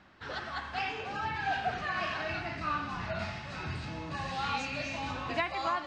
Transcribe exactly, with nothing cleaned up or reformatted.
You got your gloves.